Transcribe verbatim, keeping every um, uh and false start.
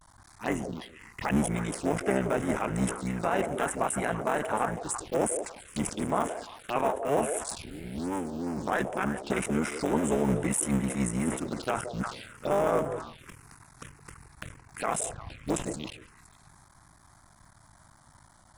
Weiß ich nicht. Kann ich mir nicht vorstellen, weil die haben nicht viel Wald und das, was sie an Wald haben, ist oft, nicht immer, aber oft waldbrandtechnisch schon so ein bisschen diffizil zu betrachten. Äh, krass, wusste ich nicht.